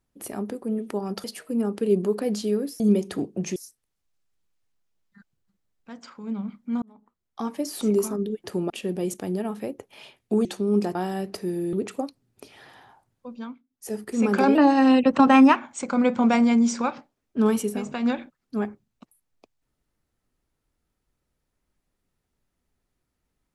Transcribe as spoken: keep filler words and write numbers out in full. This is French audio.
C'est un peu connu pour un truc. Si tu connais un peu les bocadillos, ils mettent tout. Du... Pas trop, non. Non, non. En fait, ce sont C'est des quoi? sandwichs tomates bah, espagnols en fait, où ils ont de la tomate, euh, sandwich quoi. Trop bien. Sauf que C'est comme Madrid, euh, le pambagna? C'est comme le pambagna niçois, ouais, c'est mais ça. espagnol? Ouais.